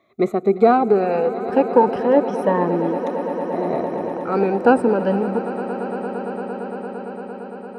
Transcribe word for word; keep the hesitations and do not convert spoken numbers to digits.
Mais ça te garde euh, très concret, puis ça, euh, en même temps, ça m'a donné beaucoup